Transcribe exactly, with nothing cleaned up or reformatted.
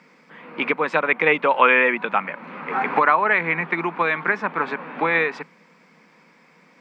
Y que puede ser de crédito o de débito también. Por ahora es en este grupo de empresas, pero se puede... Se